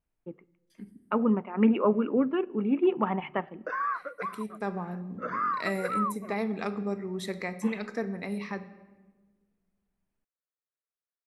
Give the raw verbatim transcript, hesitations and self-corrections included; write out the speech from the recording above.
حياتك. اول ما تعملي اول اوردر قولي لي وهنحتفل. اكيد طبعا. آه، انتي الداعم الاكبر وشجعتيني اكتر من اي حد.